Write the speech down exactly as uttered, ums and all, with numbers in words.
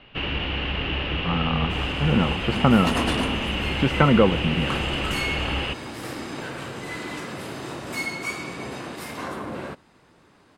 Uh, I don't know. Just kind of, just kind of go with me here.